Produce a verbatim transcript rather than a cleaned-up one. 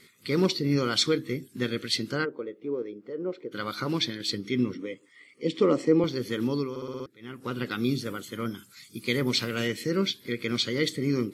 que hemos tenido la suerte de representar al colectivo de internos que trabajamos en el Sentir-nos bé. Esto lo hacemos desde el módulo penal Quatre Camins de Barcelona y queremos agradeceros el que nos hayáis tenido en